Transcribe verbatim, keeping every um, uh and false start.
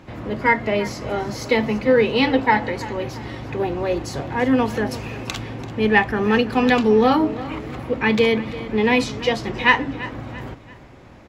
the cracked ice uh, Stephen Curry and the cracked ice Dwayne, Dwayne Wade. So I don't know if that's made back our money. Comment down below. I did, and a nice Justin Patton.